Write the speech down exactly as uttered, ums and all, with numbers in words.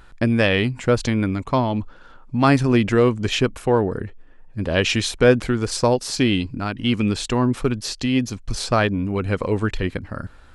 And they, trusting in the calm, mightily drove the ship forward, and as she sped through the salt sea, not even the storm-footed steeds of Poseidon would have overtaken her.